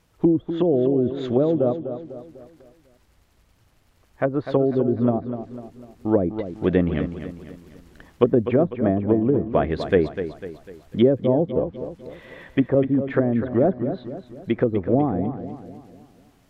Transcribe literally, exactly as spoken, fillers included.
whose soul is swelled up, has a soul that is not right within him. But the just man will live by his faith. Yes, also, because he transgresses because of wine,